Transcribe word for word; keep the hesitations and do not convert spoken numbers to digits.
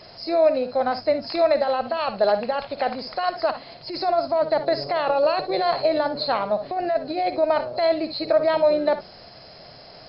Con astensione dalla D A D, la didattica a distanza, si sono svolte a Pescara, L'Aquila e Lanciano. Con Diego Martelli ci troviamo in